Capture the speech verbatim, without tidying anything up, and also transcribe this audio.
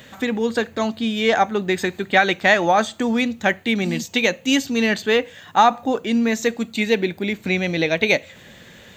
फिर बोल सकता हूँ कि ये आप लोग देख सकते हो क्या लिखा है, watch to win thirty minutes. ठीक है, तीस मिनट्स पे आपको इनमें से कुछ चीज़ें बिल्कुल ही फ्री में मिलेगा। ठीक है,